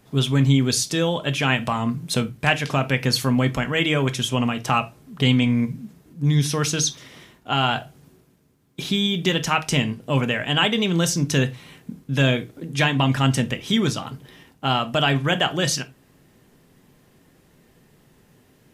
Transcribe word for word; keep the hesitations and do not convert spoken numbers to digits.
was when he was still at Giant Bomb. So Patrick Klepek is from Waypoint Radio, which is one of my top gaming news sources. Uh, he did a top ten over there, and I didn't even listen to the Giant Bomb content that he was on. Uh, but I read that list.